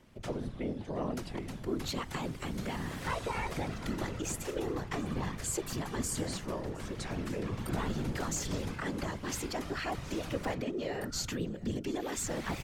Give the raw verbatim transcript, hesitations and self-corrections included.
I was being drawn to you. Pujaan Anda akan tuan istimewa Anda setiap Masters Row. Ryan Gosling, Anda pasti jatuh hati kepadanya. Stream bila-bila masa.